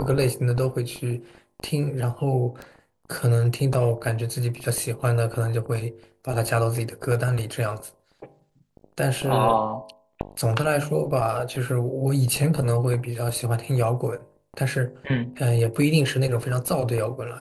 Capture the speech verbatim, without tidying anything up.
各个类型的都会去听，然后可能听到感觉自己比较喜欢的，可能就会把它加到自己的歌单里这样子。但是啊，总的来说吧，就是我以前可能会比较喜欢听摇滚，但是嗯。嗯，也不一定是那种非常燥的摇滚了。